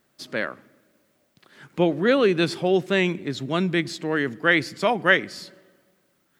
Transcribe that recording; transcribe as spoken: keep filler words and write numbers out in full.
despair. But really, this whole thing is one big story of grace. It's all grace.